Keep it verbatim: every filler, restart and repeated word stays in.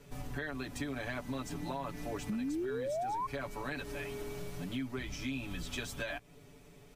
Apparently two and a half months of law enforcement experience doesn't count for anything. The new regime is just that.